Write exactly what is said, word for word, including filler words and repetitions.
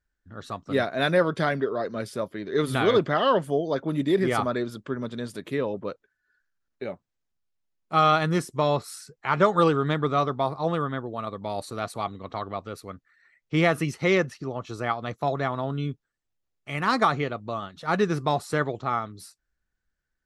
or something. Yeah, and I never timed it right myself either. It was no. really powerful. Like when you did hit yeah. somebody, it was pretty much an instant kill, but yeah. Uh, and this boss, I don't really remember the other boss. I only remember one other boss, so that's why I'm going to talk about this one. He has these heads he launches out, and they fall down on you. And I got hit a bunch. I did this boss several times.